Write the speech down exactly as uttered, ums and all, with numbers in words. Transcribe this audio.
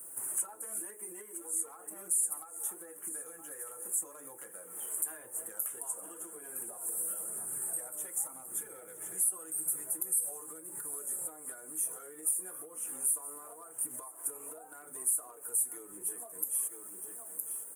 Zaten zaten sanatçı belki de önce yaratıp sonra yok ederler. Evet. Gerçek sanatçı. Bu da çok önemli bir laf. Gerçek sanatçı öyle bir şey. Bir sonraki tweetimiz organik kıvırcıktan gelmiş. Öylesine boş insanlar var ki baktığında neredeyse arkası görünecek demiş. Görünecek demiş.